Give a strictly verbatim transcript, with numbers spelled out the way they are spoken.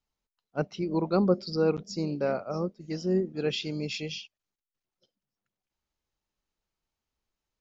Ati “Urugamba tuzarutsinda aho tugeze birashimishije